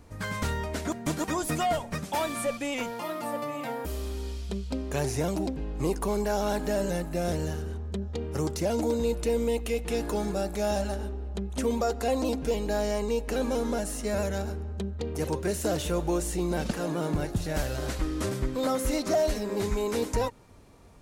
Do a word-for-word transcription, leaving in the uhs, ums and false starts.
Dusko on the beat. Kazi yangu nikonda wa dala dala, ruti yangu nitemekeke Kombagala. Chumba kanipenda yani kama masiara, japo pesa shobo sina kama machala. Na usijali mimi nita